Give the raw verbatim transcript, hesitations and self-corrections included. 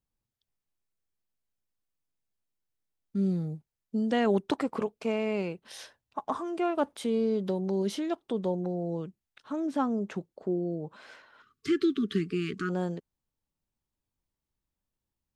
음. 근데 어떻게 그렇게 하- 한결같이 너무 실력도 너무 항상 좋고 태도도 되게 나는